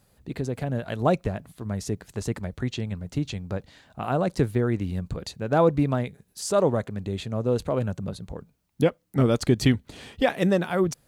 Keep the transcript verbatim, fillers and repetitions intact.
because I kind of, I like that for my sake, for the sake of my preaching and my teaching, but uh, I like to vary the input. That that would be my subtle recommendation, although it's probably not the most important. Yep. No, that's good too. Yeah. And then I would